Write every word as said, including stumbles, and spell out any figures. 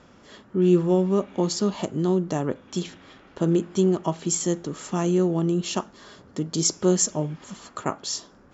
revolver also had no directive permitting officers to fire warning shots to disperse of crowds